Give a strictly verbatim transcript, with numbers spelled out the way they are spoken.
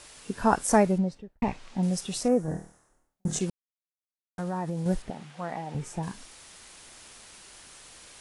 she caught sight of Mister Peck and Mister Saver, and she arriving with them where Annie sat.